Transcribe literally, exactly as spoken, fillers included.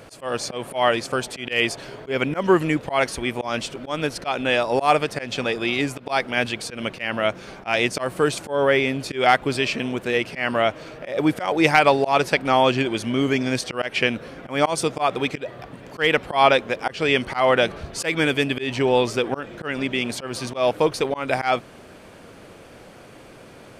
as far as so far, these first two days. We have a number of new products that we've launched. One that's gotten a, a lot of attention lately is the Blackmagic Cinema camera. Uh, it's our first foray into acquisition with a camera. We felt we had a lot of technology that was moving in this direction, and we also thought that we could create a product that actually empowered a segment of individuals that weren't currently being serviced as well, folks that wanted to have